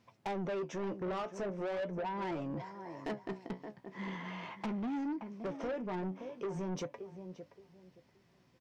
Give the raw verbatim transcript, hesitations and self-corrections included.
and they drink lots of red wine. And then the third one is in Japan.